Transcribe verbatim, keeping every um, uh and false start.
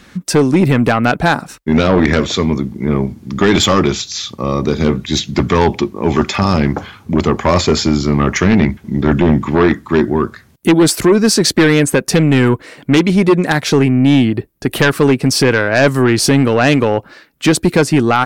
to lead him down that path. Now we have some of the you know greatest artists uh, that have just developed over time with our processes and our training. They're doing great, great work. It was through this experience that Tim knew maybe he didn't actually need to carefully consider every single angle just because he lacked